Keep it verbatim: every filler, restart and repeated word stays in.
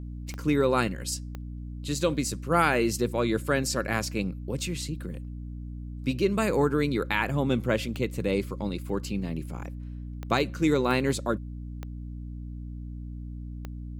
to clear aligners. Just don't be surprised if all your friends start asking, what's your secret? Begin by ordering your at-home impression kit today for only fourteen ninety-five dollars. Byte clear aligners are